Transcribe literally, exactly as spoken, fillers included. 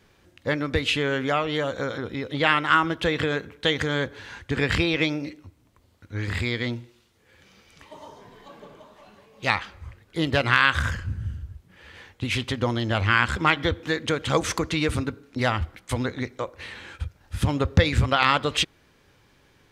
En een beetje ja, ja, ja en amen tegen, tegen de regering. Regering. Ja, in Den Haag. Die zitten dan in Den Haag. Maar de, de, de, het hoofdkwartier van de, ja, van de, van de P van de A, dat